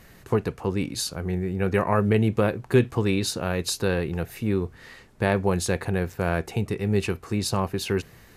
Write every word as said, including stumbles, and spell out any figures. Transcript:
for the police. I mean, you know, there are many but good police. Uh, it's the, you know, few bad ones that kind of uh, taint the image of police officers.